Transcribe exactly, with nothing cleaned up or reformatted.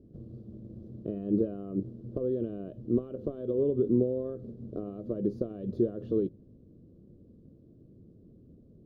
And um, probably going to modify it a little bit more uh, if I decide to actually